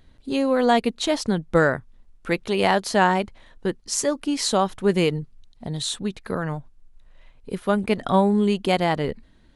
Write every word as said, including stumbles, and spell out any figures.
You were like a chestnut burr, prickly outside, but silky soft within, and a sweet kernel. If one can only get at it.